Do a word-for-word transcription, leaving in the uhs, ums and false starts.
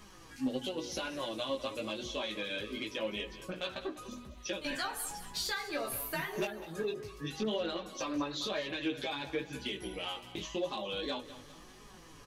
某座山哦，然后长得蛮帅的一个教练。你知道山有山？那你是你之后然后长得蛮帅的，那就跟他各自解读啦。你说好了要